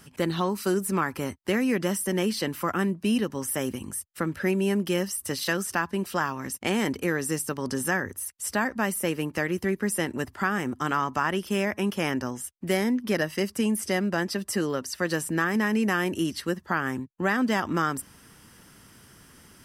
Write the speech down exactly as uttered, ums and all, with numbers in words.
than Whole Foods Market. They're your destination for unbeatable savings. From premium gifts to show-stopping flowers and irresistible desserts. Start by saving thirty-three percent with Prime on all body care and candles. Then get a fifteen-stem bunch of tulips for just nine ninety-nine each with Prime. Round out Mom's